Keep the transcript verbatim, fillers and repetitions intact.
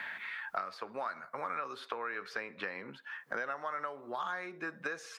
Uh, so one, I want to know the story of Saint James, and then I want to know, why did this